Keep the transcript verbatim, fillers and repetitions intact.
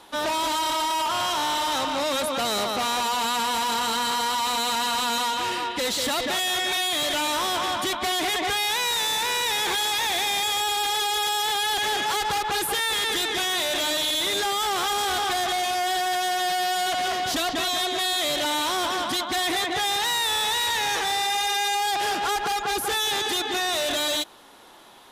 मुस्तफा के शबे मेराज कहते हैं, अदब से जिब्रील करे। शबे मेराज कहते हैं, अदब से जिब्रील